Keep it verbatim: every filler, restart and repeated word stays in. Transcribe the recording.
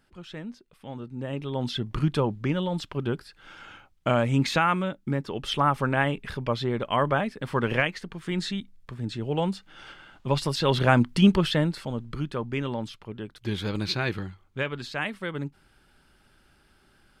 procent van het Nederlandse bruto binnenlands product uh, hing samen met de op slavernij gebaseerde arbeid. En voor de rijkste provincie, provincie Holland, was dat zelfs ruim tien procent van het bruto binnenlands product. Dus we hebben een cijfer. We hebben de cijfer, we hebben een...